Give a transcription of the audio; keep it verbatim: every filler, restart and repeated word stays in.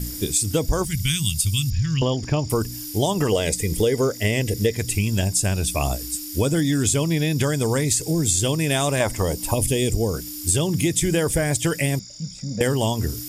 It's the perfect balance of unparalleled comfort, longer-lasting flavor, and nicotine that satisfies. Whether you're zoning in during the race or zoning out after a tough day at work, Zone gets you there faster and keeps you there longer.